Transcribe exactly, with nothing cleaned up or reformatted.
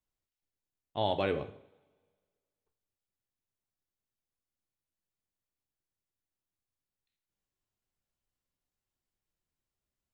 어, 말해봐.